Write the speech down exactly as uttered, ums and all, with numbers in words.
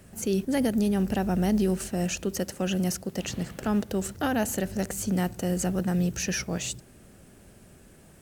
zagadnieniom prawa mediów, sztuce tworzenia skutecznych promptów oraz refleksji nad zawodami przyszłości.